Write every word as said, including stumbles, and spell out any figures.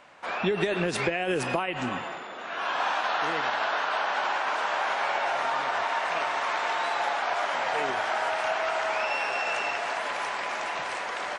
You're getting as bad as Biden.